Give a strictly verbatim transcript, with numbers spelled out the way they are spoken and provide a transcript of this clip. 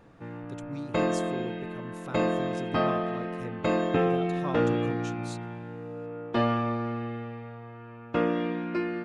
that we henceforward become foul things of the night like him, without heart or conscience.